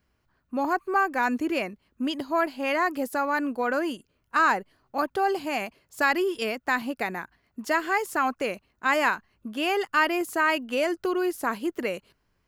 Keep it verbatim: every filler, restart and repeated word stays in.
ᱢᱚᱦᱟᱛᱢᱟ ᱜᱟᱹᱱᱫᱷᱤ ᱨᱮᱱ ᱢᱤᱫᱦᱚᱲ ᱦᱮᱬᱟ ᱜᱷᱮᱥᱟᱣᱟᱱ ᱜᱚᱲᱚᱭᱤᱡ ᱟᱨ ᱚᱴᱚᱞ ᱦᱮᱸ ᱥᱟᱹᱨᱤᱭᱤᱡᱼᱮ ᱛᱟᱦᱮᱸ ᱠᱟᱱᱟ, ᱡᱟᱦᱟᱸᱭ ᱥᱟᱶᱛᱮ ᱟᱭᱟᱜ ᱜᱮᱞ ᱟᱨᱮ ᱥᱟᱭ ᱜᱮᱞ ᱛᱩᱨᱩᱭ ᱥᱟᱹᱦᱤᱛ ᱨᱮ